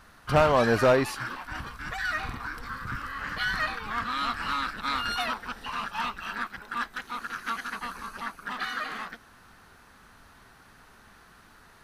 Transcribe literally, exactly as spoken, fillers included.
Time on this ice.